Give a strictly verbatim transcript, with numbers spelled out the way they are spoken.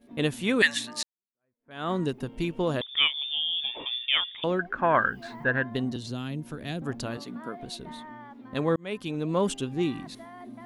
In a few instances, I found that the people had colored cards that had been designed for advertising purposes, and were making the most of these.